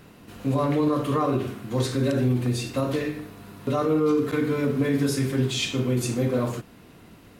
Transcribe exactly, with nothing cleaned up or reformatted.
Cumva, în mod natural, vor scădea din intensitate, dar cred că merită să-i felicit și pe băieții mei care au făcut